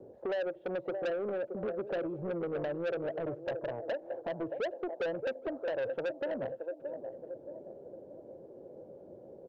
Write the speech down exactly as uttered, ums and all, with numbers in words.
славившемуся в краине безукоризненными манерами аристократа, обучаться тонкостям хорошего тона.